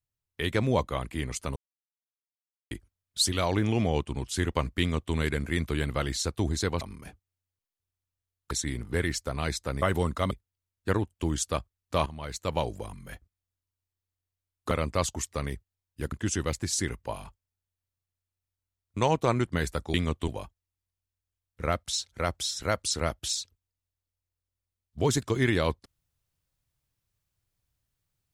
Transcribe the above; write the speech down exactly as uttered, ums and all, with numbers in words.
Eikä muakaan kiinnostanut, sillä olin lumoutunut Sirpan pingottuneiden rintojen välissä tuhisevamme. Esiin veristä naistani raivoin kami ja ruttuista, tahmaista vauvaamme. Karan taskustani ja kysyvästi Sirpaa. No ota nyt meistä pingottuva. Raps, raps, raps, raps. Voisitko Irja ottaa?